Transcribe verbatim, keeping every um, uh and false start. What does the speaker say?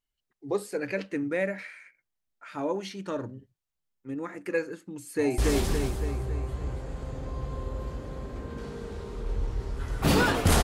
بص انا اكلت امبارح حواوشي طرب من واحد كده اسمه السيد سيد سيد سيد.